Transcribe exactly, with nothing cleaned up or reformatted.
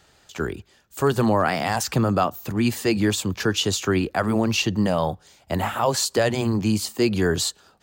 history. Furthermore, I ask him about three figures from church history everyone should know and how studying these figures